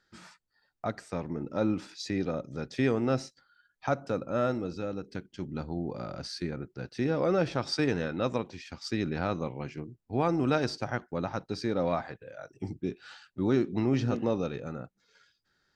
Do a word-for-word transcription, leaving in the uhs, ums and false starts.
أكثر من ألف سيرة ذاتية، والناس حتى الآن ما زالت تكتب له السير الذاتية. وأنا شخصيا يعني نظرتي الشخصية لهذا الرجل هو أنه لا يستحق ولا حتى سيرة واحدة، يعني من وجهة نظري أنا.